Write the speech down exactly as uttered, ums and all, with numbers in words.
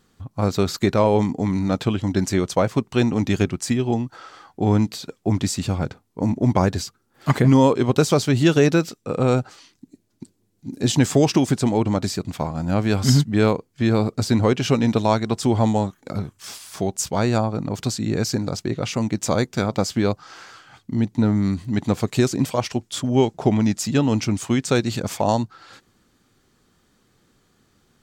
Also es geht auch um, um natürlich um den C O zwei Footprint und die Reduzierung und um die Sicherheit, um, um beides. Okay. Nur über das, was wir hier reden, äh, ist eine Vorstufe zum automatisierten Fahren. Ja, wir, mhm. wir, wir sind heute schon in der Lage dazu, haben wir äh, vor zwei Jahren auf der C E S in Las Vegas schon gezeigt, ja, dass wir mit einem, mit einer Verkehrsinfrastruktur kommunizieren und schon frühzeitig erfahren,